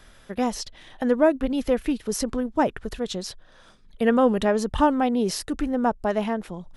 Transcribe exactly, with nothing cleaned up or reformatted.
her guest, and the rug beneath their feet was simply white with riches. In a moment I was upon my knees, scooping them up by the handful.